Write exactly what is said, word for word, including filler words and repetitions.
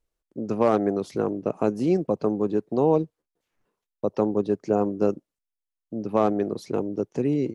два минус лямбда один, потом будет ноль, потом будет лямбда два минус лямбда три